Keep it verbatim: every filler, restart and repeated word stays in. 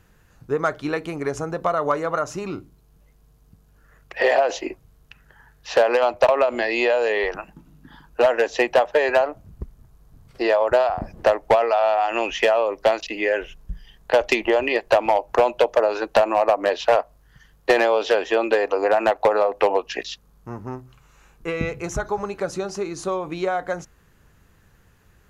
de maquilas que ingresan de Paraguay a Brasil. Es así. Se ha levantado la medida de la receta federal y ahora, tal cual ha anunciado el canciller Castiglioni, estamos prontos para sentarnos a la mesa de negociación del gran acuerdo automotriz. Uh-huh. eh, esa comunicación se hizo vía canciller.